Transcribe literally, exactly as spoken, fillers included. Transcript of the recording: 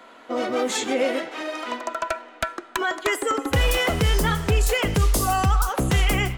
Oh shit. Ma che soffrire della dice tu cose.